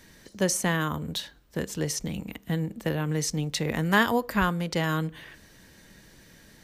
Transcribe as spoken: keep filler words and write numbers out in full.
the sound that's listening and that I'm listening to, and that will calm me down